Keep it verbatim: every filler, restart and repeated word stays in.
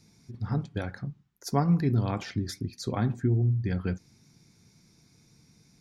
Handwerker zwangen den Rat schließlich zur Einführung der Reform.